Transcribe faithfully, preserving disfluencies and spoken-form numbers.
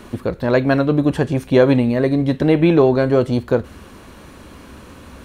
करते हैं। लाइक मैंने तो भी कुछ अचीव किया भी नहीं है, लेकिन जितने भी लोग हैं जो अचीव करते